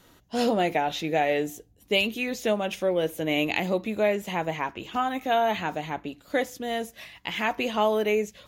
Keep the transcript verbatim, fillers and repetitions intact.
Oh my gosh, you guys. Thank you so much for listening. I hope you guys have a happy Hanukkah, have a happy Christmas, a happy holidays,